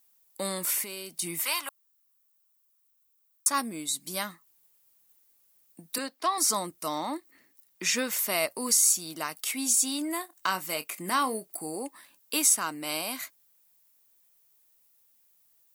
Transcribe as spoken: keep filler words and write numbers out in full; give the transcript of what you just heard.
On fait du vélo. S'amuse bien. De temps en temps, je fais aussi la cuisine avec Naoko et sa mère.